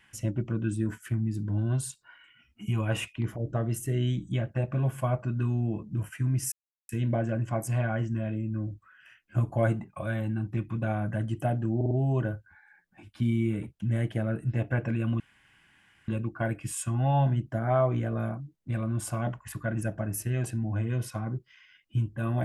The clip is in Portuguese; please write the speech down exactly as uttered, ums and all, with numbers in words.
sempre produziu filmes bons, e eu acho que faltava isso aí, e até pelo fato do, do filme ser baseado em fatos reais, né, ali no, ocorre é, no tempo da, da ditadura, que, né, que ela interpreta ali a mulher do cara que some e tal, e ela, e ela não sabe se o cara desapareceu, se morreu, sabe? Então,